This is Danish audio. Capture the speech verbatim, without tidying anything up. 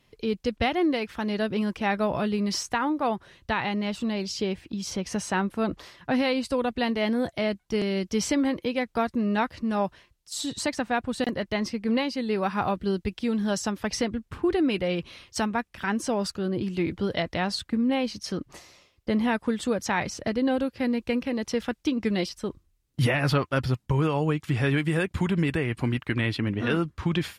Et debatindlæg fra netop Ingrid Kjærgaard og Lene Stavngård, der er nationalchef i Sex og Samfund. Og her i stod der blandt andet, at øh, det simpelthen ikke er godt nok, når seksogfyrre procent af danske gymnasieelever har oplevet begivenheder som for eksempel puttemiddage, som var grænseoverskridende i løbet af deres gymnasietid. Den her kultur, Theis, er det noget, du kan genkende til fra din gymnasietid? Ja, altså, altså både og ikke. Vi havde jo vi havde ikke puttemiddag på mit gymnasie, men vi mm. havde putte,